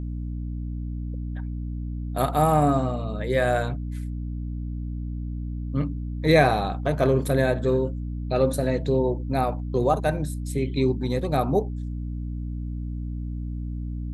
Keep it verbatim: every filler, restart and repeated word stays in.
Ah, ah, ya. Hmm, iya, kan kalau misalnya itu kalau misalnya itu nggak keluar kan si Kyuubi-nya itu ngamuk.